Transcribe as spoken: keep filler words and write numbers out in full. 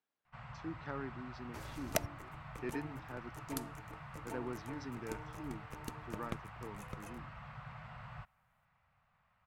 Two caribous in a queue. They didn't have a clue that I was using their fuel to write a poem for you.